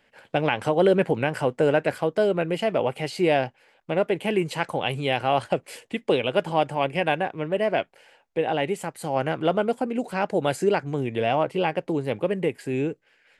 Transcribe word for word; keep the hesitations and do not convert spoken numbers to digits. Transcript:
หลังๆเขาก็เริ่มให้ผมนั่งเคาน์เตอร์แล้วแต่เคาน์เตอร์มันไม่ใช่แบบว่าแคชเชียร์มันก็เป็นแค่ลิ้นชักของไอเฮียเขาอะครับที่เปิดแล้วก็ทอนทอนแค่นั้นอะมันไม่ได้แบบเป็นอะไรที่ซับซ้อนนะแล้วมันไม่ค่อยมีลูกค้าผมมาซื้อหลักหมื่นอยู่แล้วอะที่ร้านการ์ตูนเสร็จก็เป็นเด็กซื้อ